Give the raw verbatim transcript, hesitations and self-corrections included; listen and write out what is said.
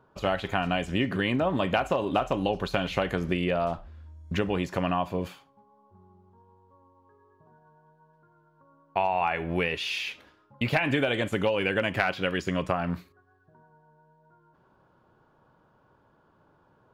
are actually kind of nice. If you green them, like that's a that's a low percentage strike because the uh, dribble he's coming off of. Oh, I wish. You can't do that against the goalie. They're gonna catch it every single time.